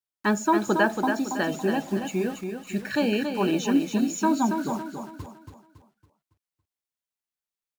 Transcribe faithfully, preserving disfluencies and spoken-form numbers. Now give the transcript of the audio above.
Un centre d'apprentissage de la couture fut créé pour les jeunes filles sans emploi.